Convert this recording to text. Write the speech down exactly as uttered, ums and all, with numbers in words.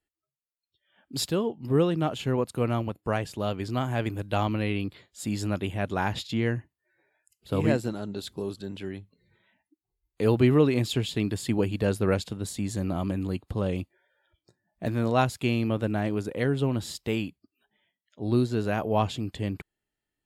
I'm still really not sure what's going on with Bryce Love. He's not having the dominating season that he had last year. So he we, has an undisclosed injury. It will be really interesting to see what he does the rest of the season um, in league play. And then the last game of the night was Arizona State loses at Washington